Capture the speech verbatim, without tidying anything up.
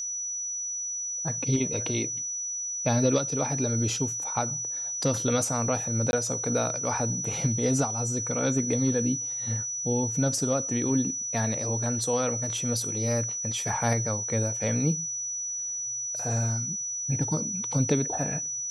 اكيد اكيد. يعني دلوقتي الواحد لما بيشوف حد طفل مثلا رايح المدرسة وكده، الواحد بي- بيزعل على الذكريات الجميلة دي. وفي نفس الوقت بيقول يعني هو كان صغير، ما كانش فيه مسؤوليات، ما كانش فيه حاجة وكده، فاهمني؟ آه. انت كنت كنت بتحب